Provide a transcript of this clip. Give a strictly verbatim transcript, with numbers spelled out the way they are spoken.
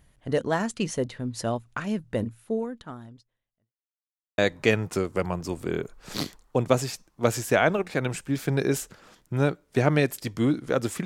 And at last he said to himself, I have been four times. Agente, wenn man so will. Und was ich, was ich sehr eindrücklich an dem Spiel finde, ist, ne, wir haben ja jetzt die Bö- also viele